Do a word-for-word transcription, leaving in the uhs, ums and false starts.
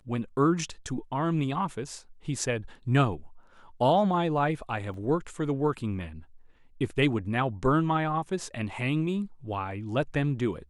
When urged to arm the office, he said, "No, all my life I have worked for the working men. If they would now burn my office and hang me, why, let them do it."